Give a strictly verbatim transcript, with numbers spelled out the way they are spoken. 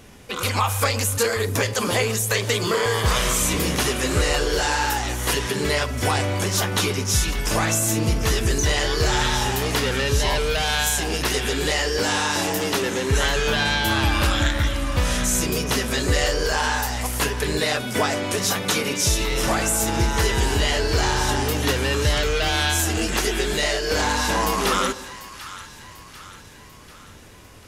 Get my fingers dirty, bet them haters think they murder. See me living that life, flipping that white, bitch, I get it cheap price. See me living that life, see me living that life, see me living that life, see me living that life, see me living that life, flipping that white, bitch, I get it cheap price. See me living that life, see me living that life, see me living that life.